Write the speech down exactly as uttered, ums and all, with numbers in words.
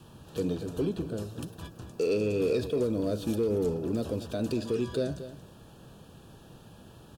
tendencias políticas, ¿no? Eh, esto, bueno, ha sido una constante histórica